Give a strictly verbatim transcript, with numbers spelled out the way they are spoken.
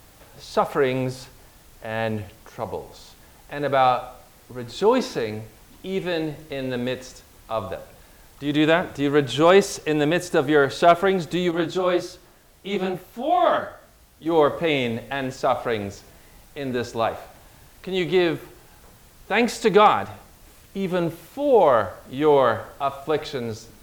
sufferings and troubles, and about rejoicing even in the midst of them. Do you do that? Do you rejoice in the midst of your sufferings? Do you rejoice even for your pain and sufferings in this life? Can you give thanks to God even for your afflictions